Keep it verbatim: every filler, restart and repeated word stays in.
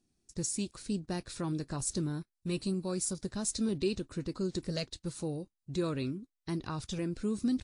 To seek feedback from the customer, making voice of the customer data critical to collect before, during, and after improvement